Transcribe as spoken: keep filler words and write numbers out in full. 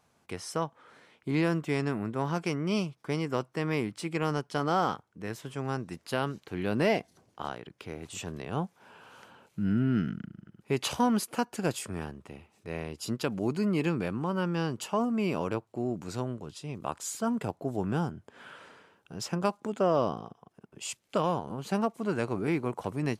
겠어? 일 년 뒤에는 운동하겠니? 괜히 너 때문에 일찍 일어났잖아. 내 소중한 늦잠 돌려내. 아, 이렇게 해주셨네요. 음, 처음 스타트가 중요한데, 네, 진짜 모든 일은 웬만하면 처음이 어렵고 무서운 거지, 막상 겪어보면 생각보다 쉽다. 생각보다 내가 왜 이걸 겁이 내,